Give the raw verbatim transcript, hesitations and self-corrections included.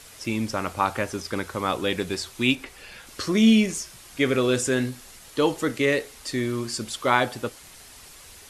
Teams on a podcast that's going to come out later this week. Please give it a listen. Don't forget to subscribe to the